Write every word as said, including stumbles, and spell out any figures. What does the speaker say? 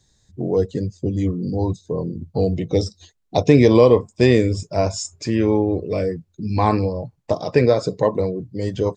working fully remote from home because I think a lot of things are still like manual. Th- I think that's a problem with major